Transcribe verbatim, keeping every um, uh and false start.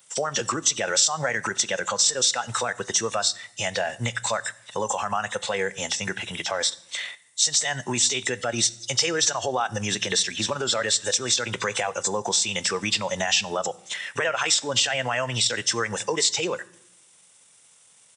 formed a group together, a songwriter group together called Sido, Scott, and Clark, with the two of us and uh, Nick Clark, the local harmonica player and finger-picking guitarist. Since then, we've stayed good buddies, and Taylor's done a whole lot in the music industry. He's one of those artists that's really starting to break out of the local scene into a regional and national level. Right out of high school in Cheyenne, Wyoming, he started touring with Otis Taylor.